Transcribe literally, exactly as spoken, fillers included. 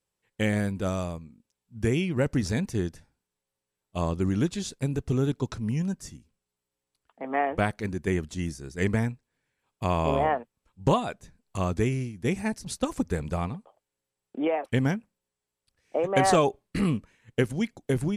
And um, they represented uh, the religious and the political community. Amen. Back in the day of Jesus. Amen. Uh, Amen. But uh, they they had some stuff with them, Donna. Yes. Amen. Amen. And so if we if we